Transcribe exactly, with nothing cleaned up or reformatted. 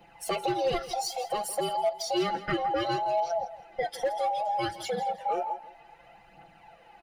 Sa carrière fit suite à celle de Pierre Albanel, le trophée d'ouverture du club.